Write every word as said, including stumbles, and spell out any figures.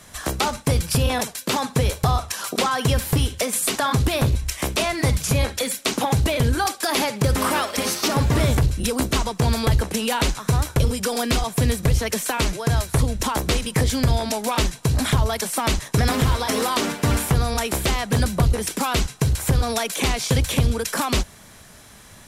Up the jam, pump it up while your feet is stomping. And the gym is pumping. Look ahead, the crowd is jumping. Yeah, we pop up on them like a pinata. Uh-huh. And we going off in this bitch like a siren. What else? Tupac, baby, cause you know I'm a rock. I'm hot like a sauna, man, I'm hot like lava. Feeling like Fab in the bucket is product. Feeling like cash, should've came with a comma.